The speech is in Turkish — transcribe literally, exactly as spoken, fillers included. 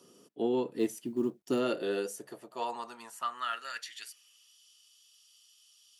O eski grupta, eee, sıkı fıkı olmadığım insanlar da açıkçası